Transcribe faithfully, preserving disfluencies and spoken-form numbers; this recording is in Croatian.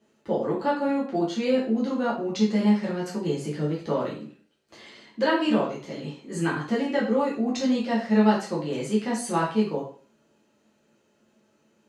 Poruka koju upućuje Udruga učitelja hrvatskog jezika u Viktoriji. Dragi roditelji, znate li da broj učenika hrvatskog jezika svake godine